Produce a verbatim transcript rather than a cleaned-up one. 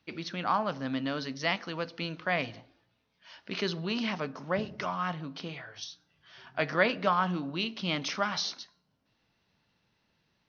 between all of them and knows exactly what's being prayed. Because we have a great God who cares. A great God who we can trust.